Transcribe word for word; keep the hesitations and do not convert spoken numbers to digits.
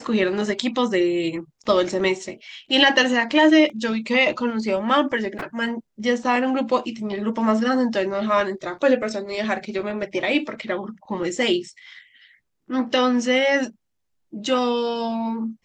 escogieron los equipos de todo el semestre. Y en la tercera clase yo vi que conocí a un man, pero yo, el man ya estaba en un grupo y tenía el grupo más grande, entonces no dejaban entrar, pues la persona no iba a dejar que yo me metiera ahí porque era un grupo como de seis. Entonces yo